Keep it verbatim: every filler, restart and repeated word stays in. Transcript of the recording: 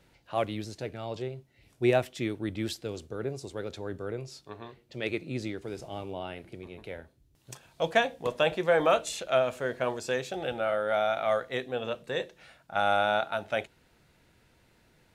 how to use this technology. We have to reduce those burdens, those regulatory burdens, mm-hmm. to make it easier for this online convenient care. Okay, well, thank you very much uh, for your conversation in our, uh, our eight minute update, uh, and thank you.